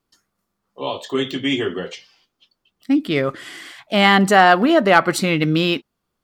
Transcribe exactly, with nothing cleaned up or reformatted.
Well, it's great to be here, Gretchen. Thank you. And uh, we had the opportunity to meet